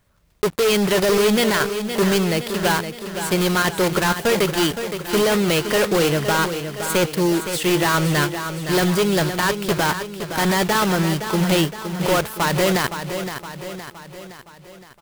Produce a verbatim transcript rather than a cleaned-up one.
उपेंद्रगा लोइनना कुमिन्नखिबा सिनेमाटोग्राफरदगी film maker ओइरबा Sethu श्रीरामना लमजिंग लमताखिबा Canada mummy कुम्है गॉडफादरना